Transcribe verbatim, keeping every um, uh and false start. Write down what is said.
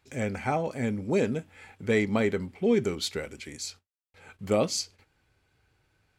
and how and when they might employ those strategies. Thus,